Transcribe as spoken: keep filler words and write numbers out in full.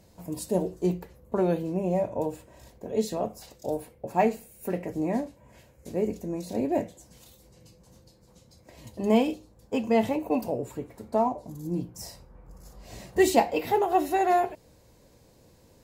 Van stel ik pleur hier neer of er is wat. Of, of hij flikkert neer. Dan weet ik tenminste waar je bent. Nee, ik ben geen controlfreak. Totaal niet. Dus ja, ik ga nog even verder.